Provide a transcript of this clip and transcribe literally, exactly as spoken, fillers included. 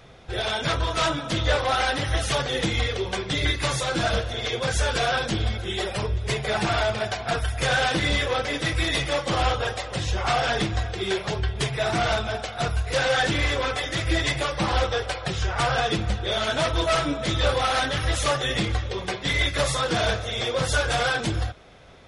يا نبضا بجوانح صدري أهديك صلاتي وسلامي في حبك هامت أفكاري وبذكرك طابت أشعاري في حبك هامت أفكاري وبذكرك طابت أشعاري يا نبضا بجوانح صدري أهديك صلاتي وسلامي